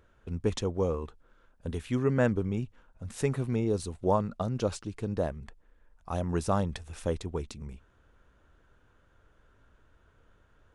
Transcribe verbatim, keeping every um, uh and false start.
and bitter world, and if you remember me and think of me as of one unjustly condemned, I am resigned to the fate awaiting me.